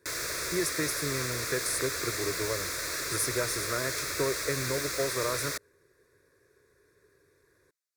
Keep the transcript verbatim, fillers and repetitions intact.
и естествения имунитет след преболедуване. За сега се знае, че той е много по-заразен